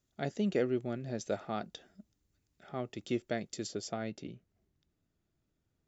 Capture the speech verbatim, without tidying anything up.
I think everyone has the heart how to give back to society